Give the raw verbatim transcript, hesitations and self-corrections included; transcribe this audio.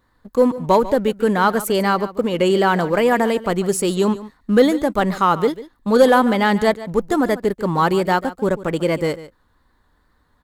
க்கும் பௌத்த பிக்கு நாகசேனாவுக்கும் இடையிலான உரையாடலை பதிவு செய்யும் மிலிந்த பன்ஹாவில் முதலாம் மெனாண்டர் புத்த மதத்திற்கு மாறியதாக கூறப்படுகிறது.